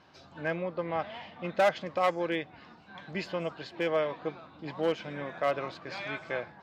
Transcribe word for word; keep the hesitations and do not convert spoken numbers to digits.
Nemudoma in takšni tabori bistveno prispevajo k izboljšanju kadrovske slike